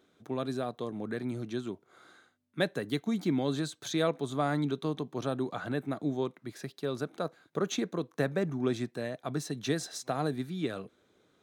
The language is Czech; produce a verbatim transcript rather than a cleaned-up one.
popularizátor moderního jazzu. Mete, děkuji ti moc, že jsi přijal pozvání do tohoto pořadu a hned na úvod bych se chtěl zeptat, proč je pro tebe důležité, aby se jazz stále vyvíjel?